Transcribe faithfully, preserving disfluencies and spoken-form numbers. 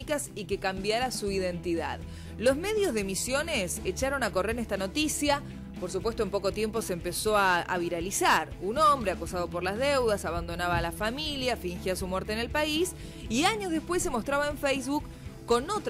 y que cambiara su identidad. Los medios de Misiones echaron a correr esta noticia. Por supuesto, en poco tiempo se empezó a, a viralizar. Un hombre acosado por las deudas, abandonaba a la familia, fingía su muerte en el país y años después se mostraba en Facebook con otra